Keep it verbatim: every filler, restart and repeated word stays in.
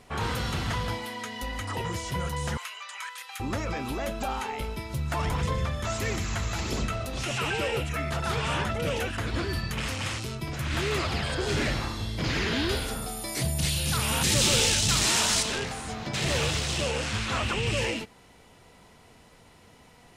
Live and let die. Fight. See.